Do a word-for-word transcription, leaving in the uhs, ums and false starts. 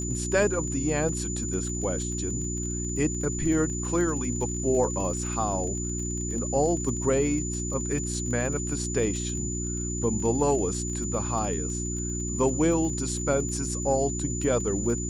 Instead of the answer to this question, it appeared clearly before us how, in all the grades of its manifestation, from the lowest to the highest, the will dispenses altogether with